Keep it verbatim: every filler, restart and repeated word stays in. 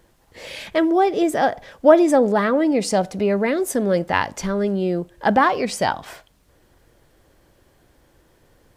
And what is a, what is allowing yourself to be around someone like that telling you about yourself?